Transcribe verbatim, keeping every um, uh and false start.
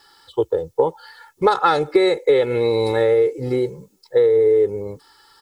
suo tempo, ma anche ehm, eh, gli, ehm,